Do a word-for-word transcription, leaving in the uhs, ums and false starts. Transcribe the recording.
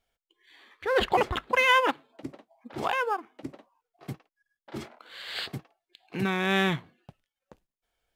Tinha uma escola para poema. Poema. Não.